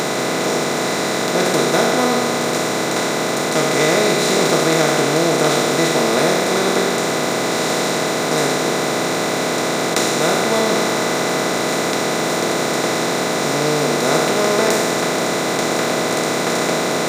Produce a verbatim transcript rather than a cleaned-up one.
let's put that one. Okay, it seems that we have to move that, this one left a little bit. Let's put that one. Move that one left.